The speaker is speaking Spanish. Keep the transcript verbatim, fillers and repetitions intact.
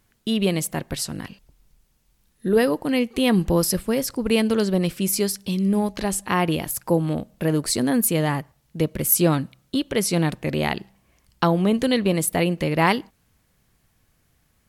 y bienestar personal. Luego, con el tiempo, se fue descubriendo los beneficios en otras áreas como reducción de ansiedad, depresión y presión arterial, aumento en el bienestar integral